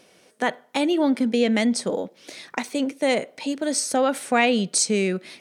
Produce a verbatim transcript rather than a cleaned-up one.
that anyone can be a mentor. I think that people are so afraid to